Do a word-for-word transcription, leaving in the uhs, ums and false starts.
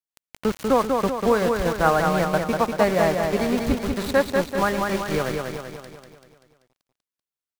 Что такое, сказала Нета, ты повторяешь, перенеси путешествие с маленькой девочкой.